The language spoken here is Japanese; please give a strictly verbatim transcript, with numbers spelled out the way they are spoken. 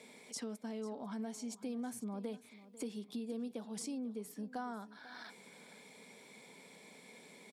詳細をお話ししていますので、ぜひ聞いてみてほしいんですが、